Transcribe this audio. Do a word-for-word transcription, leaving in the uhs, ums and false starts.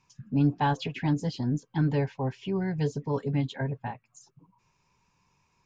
mean faster transitions and therefore fewer visible image artifacts.